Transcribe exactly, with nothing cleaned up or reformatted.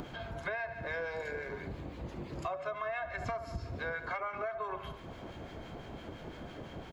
ve e, atamaya esas e, kararlar doğrultusunda